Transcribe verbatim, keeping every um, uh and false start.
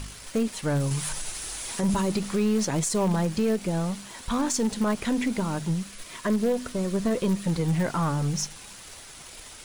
They throve, and by degrees I saw my dear girl pass into my country garden and walk there with her infant in her arms.